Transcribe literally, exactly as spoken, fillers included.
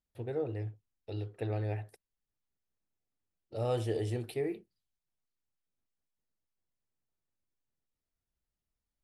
كده ولا ايه؟ ولا بتتكلم عن واحد؟ اه، ج- جيم كيري.